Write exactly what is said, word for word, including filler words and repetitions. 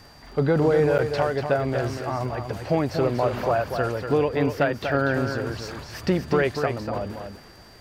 A good way to target them is on like the points of the mud flats or like little inside turns or steep breaks on the mud.